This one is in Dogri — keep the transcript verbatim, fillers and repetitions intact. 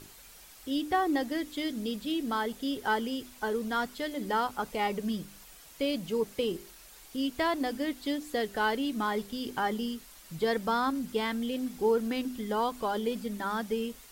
ईटानगर च निजी मालकी आह्‌ली अरुणाचल ला अकैडमी ते जोटे, ईटानगर च सरकारी मालकी आह्‌ली Jarbom Gamlin government law college नांऽ दे